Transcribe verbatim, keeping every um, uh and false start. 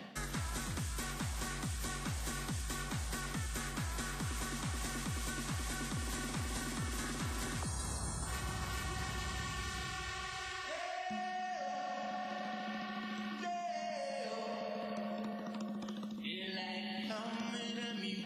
You like coming to me.